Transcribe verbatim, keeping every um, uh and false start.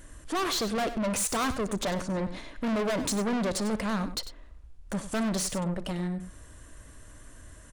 Flash of lightning startled the gentlemen when they went to the window to look out. The thunderstorm began.